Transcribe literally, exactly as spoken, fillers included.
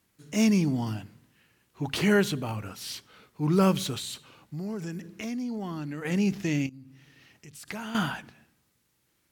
anyone who cares about us, who loves us more than anyone or anything, it's God.